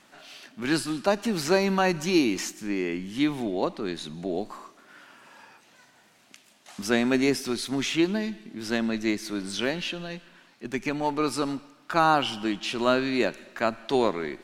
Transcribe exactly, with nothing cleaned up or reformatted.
В результате взаимодействия его, то есть Бог, взаимодействует с мужчиной, взаимодействует с женщиной, и таким образом каждый человек, который